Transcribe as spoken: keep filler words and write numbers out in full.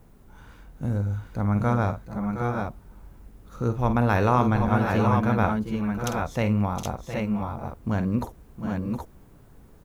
เออแต่มันก็แบบแต่มันก็แบบคือพอมันหลายรอบมันหลายรอบมันก็แบบจริงมันก็แบบเซ็งว่ะแบบเซ็งว่ะแบบเหมือนเหมือน